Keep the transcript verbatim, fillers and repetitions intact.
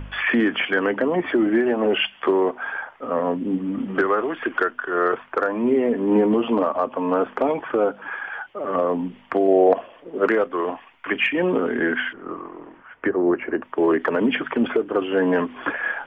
все члены комиссии уверены, что э, Беларуси как э, стране не нужна атомная станция э, по ряду причин, и, в первую очередь по экономическим соображениям.